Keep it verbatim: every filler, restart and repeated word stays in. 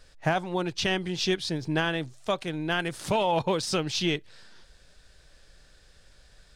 Haven't won a championship since ninety fucking ninety-four or some shit.